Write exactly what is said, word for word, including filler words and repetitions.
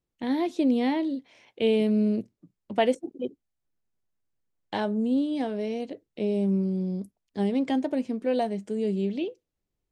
Ah, genial. Em, parece que a mí, a ver, em, a mí me encanta, por ejemplo, las de Estudio Ghibli.